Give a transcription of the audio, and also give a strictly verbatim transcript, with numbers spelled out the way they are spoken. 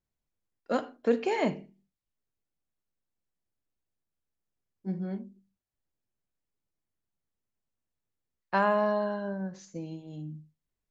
Ah, perché? Uhum. Ah, sim.